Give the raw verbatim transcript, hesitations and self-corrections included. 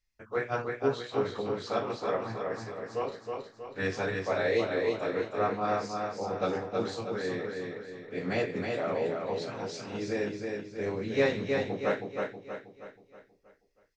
Pues algo justo sobre cómo usar los programas específicos necesarios para ello, tal vez programas o tal vez cursos de, de métrica o cosas así de, de teoría y un poco práctica.